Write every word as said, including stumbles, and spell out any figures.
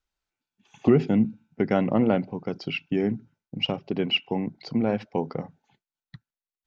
Griffin begann Online-Poker zu spielen und schaffte den Sprung zum Live-Poker.